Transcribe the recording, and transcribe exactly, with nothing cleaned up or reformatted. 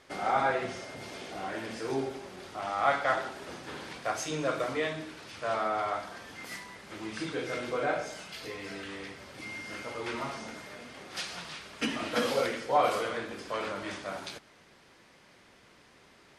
a AES, a M S U, a ACA, está SINDAR también, está el municipio de San Nicolás, eh, y se me está por más. Está el Juárez, obviamente, el Juárez también está.